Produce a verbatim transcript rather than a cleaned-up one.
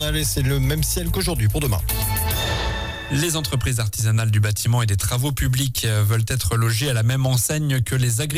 Allez, c'est le même ciel qu'aujourd'hui pour demain. Les entreprises artisanales du bâtiment et des travaux publics veulent être logées à la même enseigne que les agriculteurs.